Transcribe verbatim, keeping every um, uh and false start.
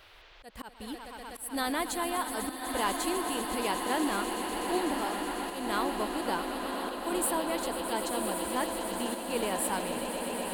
तथापि स्नानाच्या या अधिक प्राचीन तीर्थयात्रांना कुंभ हे नाव बहुधा एकोणिसाव्या शतकाच्या मध्यात दिले गेले असावे.